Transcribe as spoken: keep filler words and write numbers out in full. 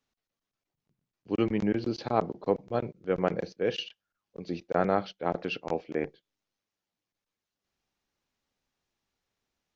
Voluminöses Haar bekommt man, wenn man es wäscht und sich danach statisch auflädt.